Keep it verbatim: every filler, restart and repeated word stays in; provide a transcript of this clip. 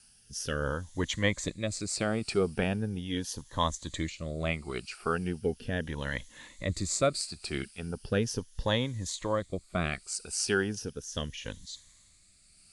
sir, which makes it necessary to abandon the use of constitutional language for a new vocabulary, and to substitute in the place of plain historical facts a series of assumptions.